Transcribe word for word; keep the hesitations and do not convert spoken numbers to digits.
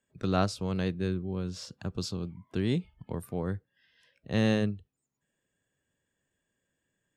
the last one I did was episode three or four, and